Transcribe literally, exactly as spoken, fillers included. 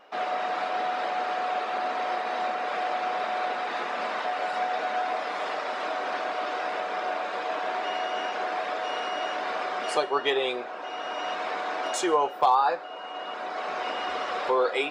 Looks like we're getting two oh five for